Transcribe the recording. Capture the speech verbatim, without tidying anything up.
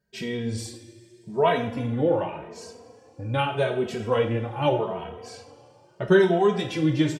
which is right in your eyes, and not that which is right in our eyes. I pray, Lord, that you would just